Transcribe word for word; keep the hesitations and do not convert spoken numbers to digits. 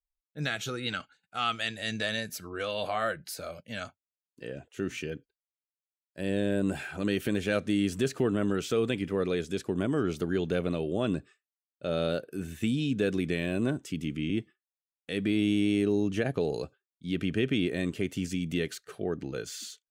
And naturally, you know, um, and, and then it's real hard. So, you know. Yeah, true shit. And let me finish out these Discord members. So thank you to our latest Discord members, The Real Devin oh one, uh, The Deadly Dan, T T V, Abil Jackal, Yippee Pippy, and K T Z D X Cordless.